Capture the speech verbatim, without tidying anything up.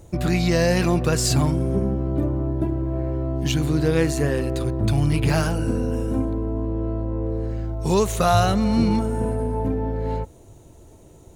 Prière en passant, je voudrais être ton égal. Ô femme,